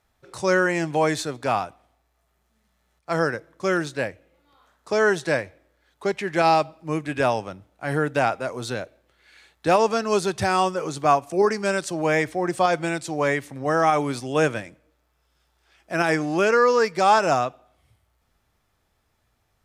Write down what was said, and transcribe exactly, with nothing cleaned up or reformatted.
clarion voice of God. I heard it. Clear as day. Clear as day. Quit your job, move to Delavan. I heard that. That was it. Delavan was a town that was about forty minutes away, forty-five minutes away from where I was living. And I literally got up